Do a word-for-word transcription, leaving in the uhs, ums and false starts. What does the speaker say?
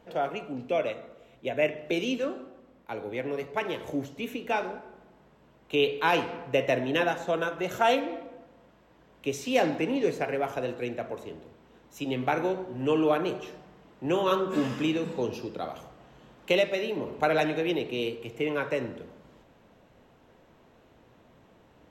estos agricultores y haber pedido al Gobierno de España, justificado, que hay determinadas zonas de Jaén que sí han tenido esa rebaja del treinta por ciento. Sin embargo, no lo han hecho, no han cumplido con su trabajo. ¿Qué le pedimos para el año que viene? Que, que estén atentos.